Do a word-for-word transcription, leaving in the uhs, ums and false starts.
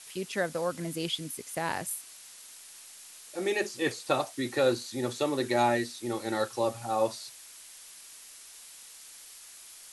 future of the organization's success? I mean, it's it's tough because, you know, some of the guys, you know, in our clubhouse,